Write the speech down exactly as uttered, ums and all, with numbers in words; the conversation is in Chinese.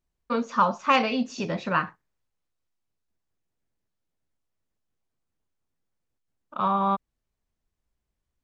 这种炒菜的一起的是吧？哦